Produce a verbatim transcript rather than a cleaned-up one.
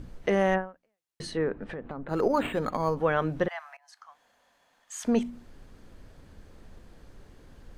eh, för ett antal år sedan av våran brännvinskonst smitt